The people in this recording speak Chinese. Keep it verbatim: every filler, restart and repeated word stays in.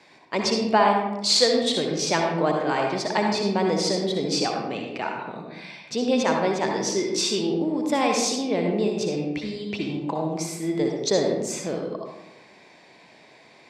安亲班生存相关的啦，也就是安亲班的生存小美感。今天想分享的是，请勿在新人面前批评公司的政策。